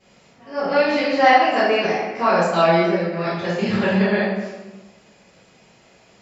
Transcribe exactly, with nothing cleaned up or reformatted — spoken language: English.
No, no, you should, you should like make something like come up with a story so it'll be more interesting for them, right?